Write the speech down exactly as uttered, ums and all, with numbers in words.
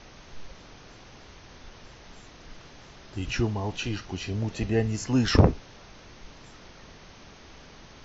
Ты че молчишь, почему тебя не слышу?